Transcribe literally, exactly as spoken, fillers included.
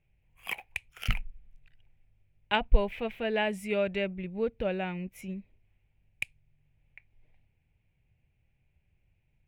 Apple fefe la ziɔ ɖe blibotɔ la ŋuti.